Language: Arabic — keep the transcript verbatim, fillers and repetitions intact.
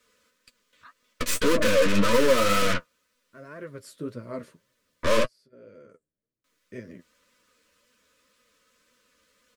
باتستوتا اللي هو انا عارف باتستوتا عارفه اه بس آه، يعني